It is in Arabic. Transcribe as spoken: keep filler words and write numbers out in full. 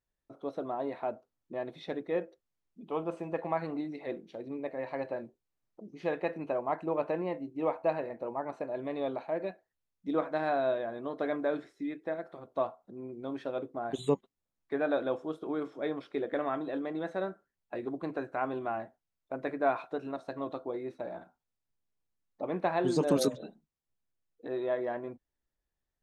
تتواصل مع اي حد. يعني في شركات بتقول بس انت يكون معاك انجليزي حلو، مش عايزين منك اي حاجه تانية. وفي شركات انت لو معاك لغه تانية دي دي لوحدها، يعني انت لو معاك مثلا الماني ولا حاجه، دي لوحدها يعني نقطه جامده قوي في السي في بتاعك تحطها انهم يشغلوك معاه. بالظبط. كده لو لو في وسط وقف في اي مشكله كانوا عميل الماني مثلا، هيجيبوك انت تتعامل معاه. فانت كده حطيت لنفسك نقطه كويسه يعني. طب انت هل بالظبط. آه، يعني